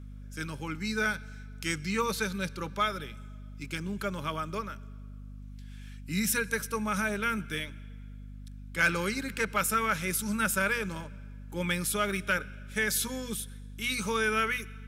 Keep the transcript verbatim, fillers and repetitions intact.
Se nos olvida que Dios es nuestro Padre y que nunca nos abandona. Y dice el texto más adelante que al oír que pasaba Jesús Nazareno, comenzó a gritar: Jesús, hijo de David,